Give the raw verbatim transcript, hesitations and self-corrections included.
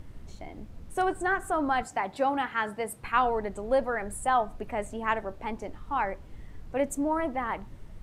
So it's not so much that Jonah has this power to deliver himself because he had a repentant heart, but it's more that